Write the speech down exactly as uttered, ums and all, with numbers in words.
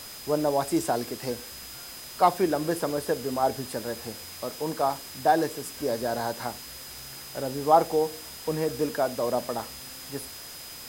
वह नवासी साल के थे। काफ़ी लंबे समय से बीमार भी चल रहे थे और उनका डायलिसिस किया जा रहा था। रविवार को उन्हें दिल का दौरा पड़ा, जिस